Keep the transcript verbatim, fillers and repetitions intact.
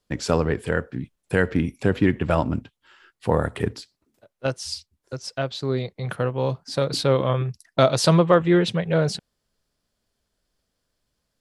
accelerate therapy, therapy, therapeutic development for our kids. That's that's absolutely incredible. So so um uh, some of our viewers might know.